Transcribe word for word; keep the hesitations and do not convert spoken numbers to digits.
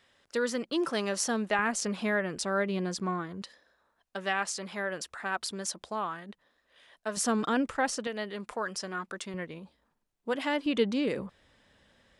There was an inkling of some vast inheritance already in his mind, a vast inheritance perhaps misapplied, of some unprecedented importance and opportunity. What had he to do?